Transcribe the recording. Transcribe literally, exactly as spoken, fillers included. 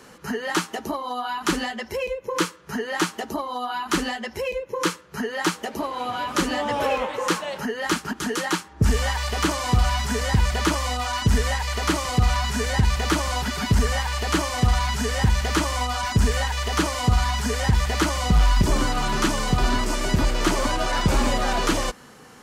pull out the poor, pull out the people, pull out the poor, pull out the people, pull out the poor, pull out the people, pull out, pull out, pull out the poor, pull out the poor, pull out the poor, pull out the poor, pull out the poor, pull out the poor, pull out the poor, pull out the poor, poor, poor, poor, poor.